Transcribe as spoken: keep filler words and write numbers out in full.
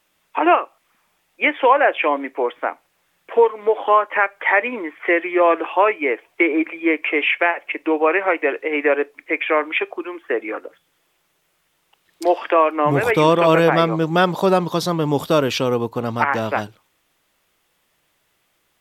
حالا یه سوال از شما میپرسم، پر مخاطب ترین سریال های فعلی کشور که دوباره هیدار تکرار میشه کدوم سریال هست؟ مختارنامه مختار و آره من, من خودم میخواستم به مختار اشاره بکنم حداقل.